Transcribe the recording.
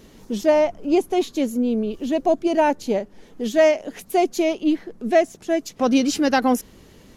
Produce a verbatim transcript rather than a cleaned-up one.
że jesteście z nimi, że popieracie, że chcecie ich wesprzeć. Podjęliśmy taką